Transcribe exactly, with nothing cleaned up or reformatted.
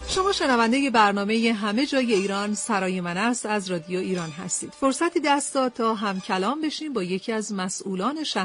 شما شنونده برنامه همه جای ایران سرای من است از رادیو ایران هستید. فرصتی دست داد تا هم کلام بشیم با یکی از مسئولان شهر